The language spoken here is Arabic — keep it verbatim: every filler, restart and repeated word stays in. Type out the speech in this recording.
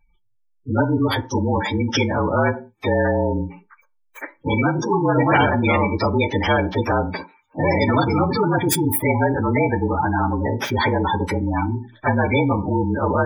ما بيروح الطموح. يمكن أوقات يعني ما بتقول ولا تعب، يعني بطبيعة الحال بتتعب، إنه ما بتقول ما في شيء يستاهل، إنه ليه بدي أروح أنا أعمل هيك، في حياة لحدا تاني يعمل. أنا دايما بقول أوقات